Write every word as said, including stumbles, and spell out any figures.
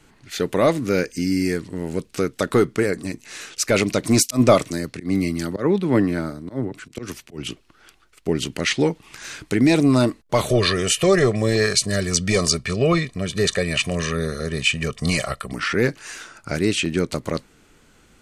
Все правда, и вот такое, скажем так, нестандартное применение оборудования, ну, в общем, тоже в пользу. В пользу пошло. Примерно похожую историю мы сняли с бензопилой, но здесь, конечно, уже речь идет не о камыше, а речь идет о